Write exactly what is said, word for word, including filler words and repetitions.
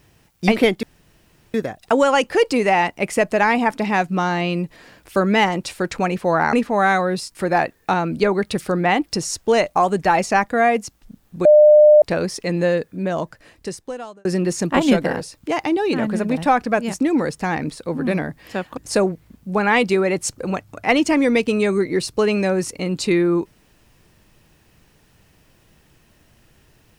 You I, can't do, do that. Well, I could do that, except that I have to have mine ferment for twenty-four hours. twenty-four hours for that um, yogurt to ferment, to split all the disaccharides with lactose in the milk, to split all those into simple I knew sugars. That. Yeah, I know you know, because we've that. talked about yeah. this numerous times over mm. dinner. So, of course. so when I do it, it's when, anytime you're making yogurt, you're splitting those into